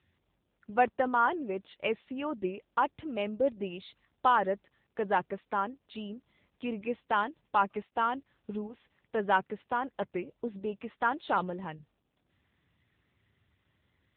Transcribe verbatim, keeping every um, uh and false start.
ਵਰਤਮਾਨ ਵਿੱਚ S C ਓ ਦੇ ਅੱਠ ਮੈਂਬਰ ਦੇਸ਼ ਭਾਰਤ, ਕਜ਼ਾਕਿਸਤਾਨ, ਚੀਨ, ਕਿਰਗਿਜ਼ਸਤਾਨ, ਪਾਕਿਸਤਾਨ, ਰੂਸ, ਤਜ਼ਾਕਿਸਤਾਨ ਅਤੇ ਉਜ਼ਬੇਕਿਸਤਾਨ ਸ਼ਾਮਲ ਹਨ।